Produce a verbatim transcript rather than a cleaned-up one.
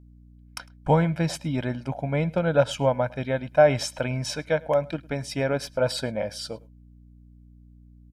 Può investire il documento nella sua materialità estrinseca quanto il pensiero espresso in esso.